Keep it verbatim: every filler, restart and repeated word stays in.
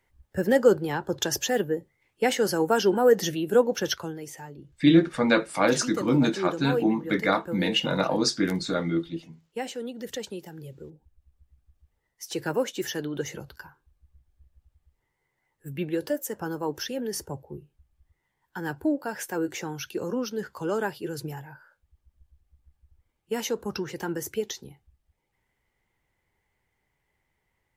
Pewnego dnia, podczas przerwy, Jasio zauważył małe drzwi w rogu przedszkolnej sali. Filip von der Pfalz gegründet hatte, um begabten Menschen eine Ausbildung zu ermöglichen. Jasio nigdy wcześniej tam nie był. Z ciekawości wszedł do środka. W bibliotece panował przyjemny spokój, a na półkach stały książki o różnych kolorach i rozmiarach. Jasio poczuł się tam bezpiecznie.